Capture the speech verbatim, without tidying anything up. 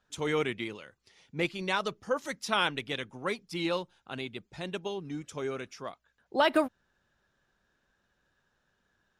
Toyota dealer, making now the perfect time to get a great deal on a dependable new Toyota truck. Like a